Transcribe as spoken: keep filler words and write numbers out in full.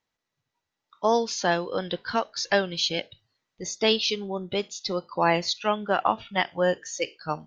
Also under Cox ownership, the station won bids to acquire stronger off-network sitcoms.